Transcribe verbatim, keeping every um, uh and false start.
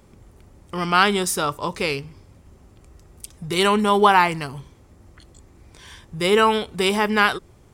remind yourself, okay, they don't know what I know. They don't, they have not